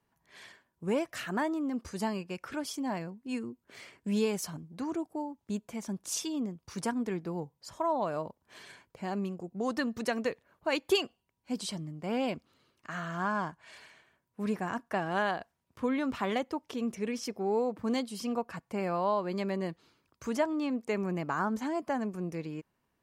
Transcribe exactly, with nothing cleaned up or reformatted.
왜 가만히 있는 부장에게 그러시나요? 유. 위에선 누르고 밑에선 치이는 부장들도 서러워요. 대한민국 모든 부장들 화이팅! 해주셨는데 아, 우리가 아까 볼륨 발레 토킹 들으시고 보내주신 것 같아요. 왜냐면은 부장님 때문에 마음 상했다는 분들이